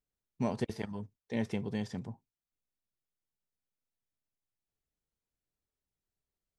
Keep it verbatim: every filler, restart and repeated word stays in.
Bueno, tienes tiempo, tienes tiempo, tienes tiempo.